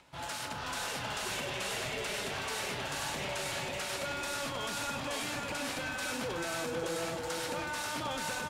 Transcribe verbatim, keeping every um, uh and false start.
Vamos a seguir cantando la hora. Vamos a